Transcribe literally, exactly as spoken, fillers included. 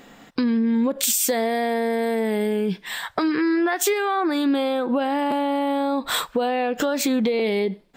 Mm, what you say? Mm, that you only meant well. Well, of course you did.